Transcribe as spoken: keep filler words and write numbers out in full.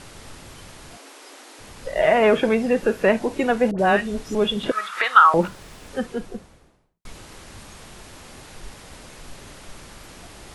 É, eu chamei de necessaire porque na verdade a gente chama de penal.